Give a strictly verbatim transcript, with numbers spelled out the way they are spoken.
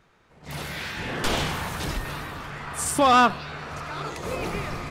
Fuck!